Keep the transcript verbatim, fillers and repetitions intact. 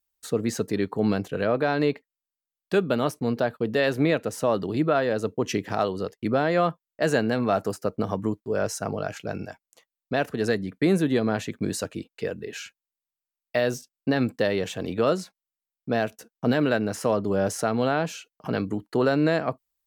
sokszor visszatérő kommentre reagálnék. Többen azt mondták, hogy de ez miért a szaldó hibája, ez a pocsék hálózat hibája, ezen nem változtatna, ha bruttó elszámolás lenne. Mert hogy az egyik pénzügyi, a másik műszaki kérdés. Ez nem teljesen igaz, mert ha nem lenne szaldó elszámolás, hanem bruttó lenne,